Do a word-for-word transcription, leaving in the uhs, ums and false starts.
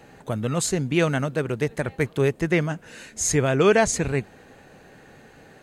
Cuando no se envía una nota de protesta respecto de este tema, se valora, se recuerda